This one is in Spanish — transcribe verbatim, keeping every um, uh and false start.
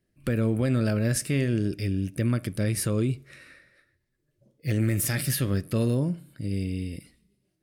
Pero bueno, la verdad es que el, el tema que traes hoy, el mensaje sobre todo, eh,